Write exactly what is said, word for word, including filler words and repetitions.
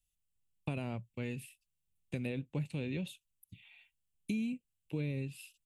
para pues tener el puesto de Dios. Y pues